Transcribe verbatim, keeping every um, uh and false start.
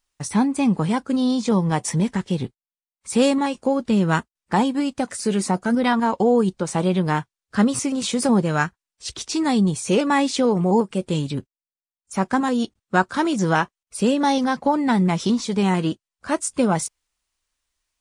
さんぜんごひゃくにん以上が詰めかける。精米工程は外部委託する酒蔵が多いとされるが、上杉酒造では敷地内に精米所を設けている。酒米、若水は精米が困難な品種であり、かつては